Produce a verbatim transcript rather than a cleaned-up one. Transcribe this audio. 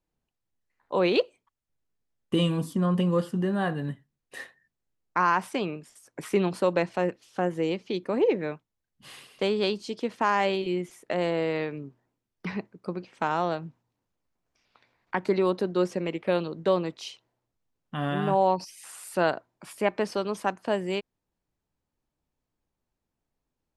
Oi? Tem uns que não tem gosto de nada, né? Ah, sim. S- Se não souber fa- fazer, fica horrível. Tem gente que faz. é, Como que fala? Aquele outro doce americano, donut. Ah, Nossa! Se a pessoa não sabe fazer.